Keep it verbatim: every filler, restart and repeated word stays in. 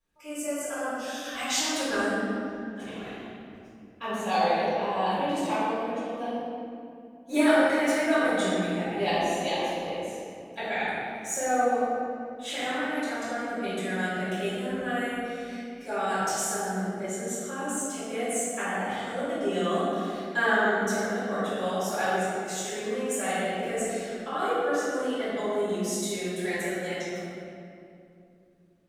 Okay, since um I actually have to run. Anyway. I'm sorry, uh, can we just talk more for just then? Yeah, well, can I tell you about my journey then? Yes, yes, please. Okay. So Chandler and I talked about it on the Patreon, but Caitlin and I got some business class tickets at a hell of a deal um, to come to Portugal. So I was extremely excited because I personally am only used to transatlantic